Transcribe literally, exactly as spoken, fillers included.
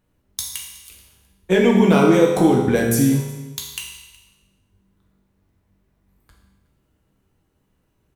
Enugu na where coal plenty.